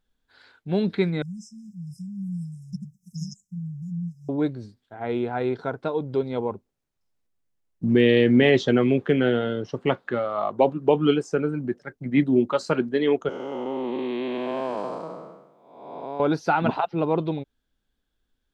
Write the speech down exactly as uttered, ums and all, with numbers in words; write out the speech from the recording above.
ممكن يا ويجز هي هيخرتقوا الدنيا برضه. م- ماشي، انا ممكن اشوف لك آه، بابلو بابلو لسه نازل بتراك جديد ومكسر الدنيا، ممكن. هو لسه عامل حفلة برضه من